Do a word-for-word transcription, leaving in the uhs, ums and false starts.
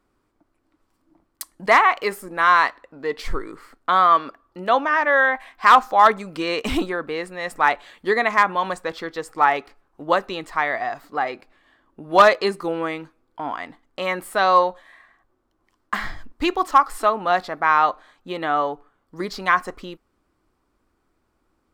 that is not the truth. Um, no matter how far you get in your business, like, you're going to have moments that you're just like, what the entire F? Like, what is going on? And so people talk so much about, you know, reaching out to people